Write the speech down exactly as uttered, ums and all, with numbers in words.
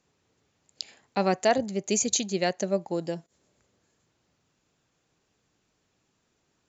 аватар две тысячи девятого года